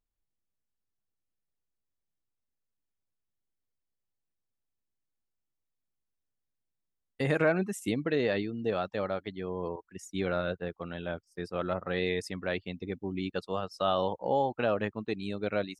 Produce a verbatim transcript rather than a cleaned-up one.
Es realmente siempre hay un debate ahora que yo crecí, ¿verdad? Desde con el acceso a las redes, siempre hay gente que publica sus asados o creadores de contenido que realizan